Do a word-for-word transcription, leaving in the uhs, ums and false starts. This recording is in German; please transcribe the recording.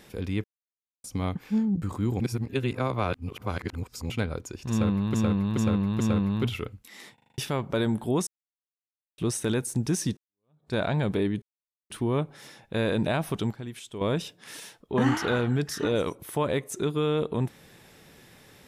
erlebt. Mal mhm. Berührung ist im Irreal und war genug schneller als ich. Deshalb, mhm. deshalb, deshalb, deshalb, bitteschön. Ich war bei dem großen Schluss der letzten Dissi-Tour, der Anger-Baby-Tour, äh, in Erfurt im Kalif Storch und ah. äh, mit äh, Voracts Irre und